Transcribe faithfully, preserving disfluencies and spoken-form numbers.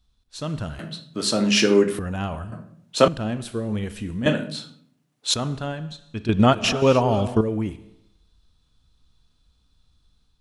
Sometimes the sun showed for an hour, sometimes for only a few minutes. Sometimes it did not show at all for a week.